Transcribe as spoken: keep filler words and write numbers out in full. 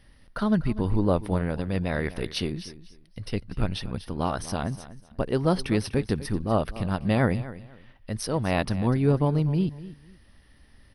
Common people who love one another may marry if they choose, and take the punishment which the law assigns, but illustrious victims who love cannot marry, and so, my Atamor, you have only me.